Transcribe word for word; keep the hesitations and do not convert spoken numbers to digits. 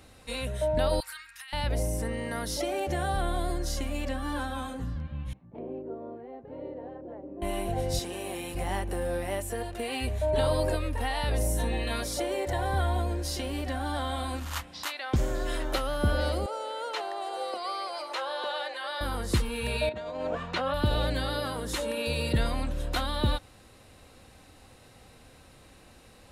No comparison, no, she don't, she don't. Hey, she ain't got the recipe. No comparison, no, she don't, she don't. She don't. Oh, oh no, she don't. Oh no, she don't.